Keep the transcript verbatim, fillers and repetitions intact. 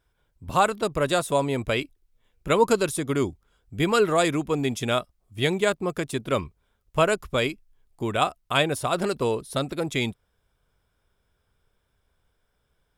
భారత ప్రజాస్వామ్యంపై ప్రముఖ దర్శకుడు బిమల్ రాయ్ రూపొందించిన వ్యంగ్యాత్మక చిత్రం పరఖ్ పై కూడా ఆయన సాధనతో సంతకం చేయిం.